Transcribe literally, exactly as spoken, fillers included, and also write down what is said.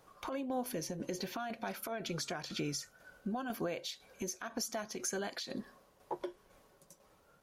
Polymorphism is defined by foraging strategies, one of which is apostatic selection.